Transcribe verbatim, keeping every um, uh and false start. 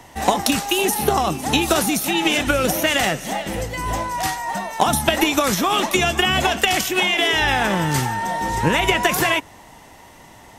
aki tiszta, igazi szívéből szeret, az pedig a Zsolti, a drága testvérem. Legyetek szeretettel!